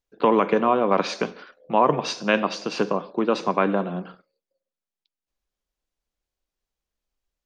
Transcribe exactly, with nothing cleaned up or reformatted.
et olla kena ja värske. Ma armastan ennast ja seda, kuidas ma välja näen.